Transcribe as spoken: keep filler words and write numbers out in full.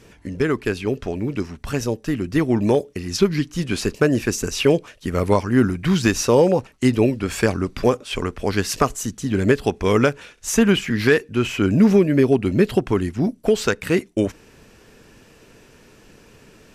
Une belle occasion pour nous de vous présenter le déroulement et les objectifs de cette manifestation qui va avoir lieu le douze décembre et donc de faire le point sur le projet Smart City de la métropole. C'est le sujet de ce nouveau numéro de Métropole et vous consacré au